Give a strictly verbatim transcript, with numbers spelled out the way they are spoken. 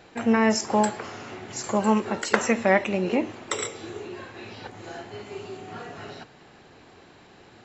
अपना इसको इसको हम अच्छे से फेंट लेंगे।